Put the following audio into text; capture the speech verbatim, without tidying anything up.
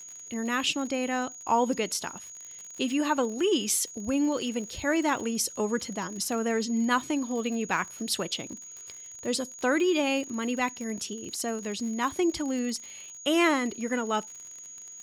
international data, all the good stuff. If you have a lease, Wing will even carry that lease over to them, so there's nothing holding you back from switching. There's a thirty-day money-back guarantee, so there's nothing to lose, and you're going to love